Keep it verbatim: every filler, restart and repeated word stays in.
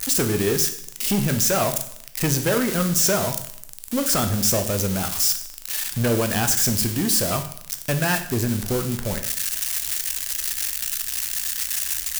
Most of it is, he himself, his very own self, looks on himself as a mouse. No one asks him to do so, and that is an important point.